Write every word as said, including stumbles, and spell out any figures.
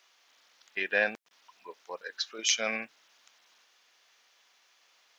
hidden, go for expression,